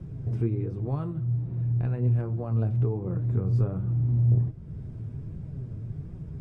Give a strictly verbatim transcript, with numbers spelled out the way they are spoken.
Three is one, and then you have one left over because uh,